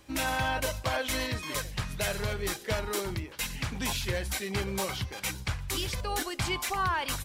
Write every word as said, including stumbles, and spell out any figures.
Надо по жизни здоровье коровье, да счастья немножко. И чтобы джипарик